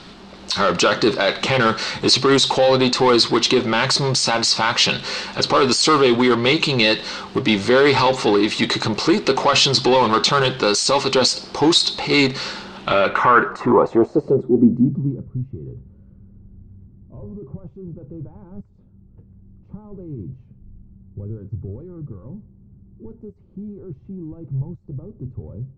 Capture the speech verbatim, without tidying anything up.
Our objective at Kenner is to produce quality toys which give maximum satisfaction. As part of the survey we are making, it would be very helpful if you could complete the questions below and return it the self-addressed postpaid uh, card to us. Your assistance will be deeply appreciated. All of the questions that they've asked: child age, whether it's a boy or a girl, what does he or she like most about the toy,